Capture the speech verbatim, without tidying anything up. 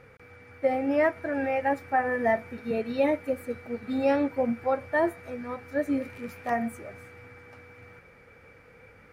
Tenía troneras para la artillería que se cubrían con portas en otras circunstancias.